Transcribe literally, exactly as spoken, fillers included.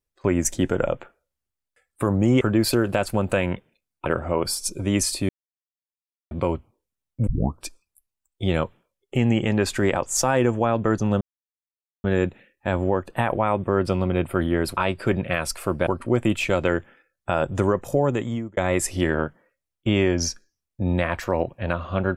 Please keep it up. For me, producer, that's one thing. Other hosts, these two both worked, you know, in the industry outside of Wild Birds Unlimited, have worked at Wild Birds Unlimited for years. I couldn't ask for better. Worked with each other. Uh, the rapport that you guys hear is natural and one hundred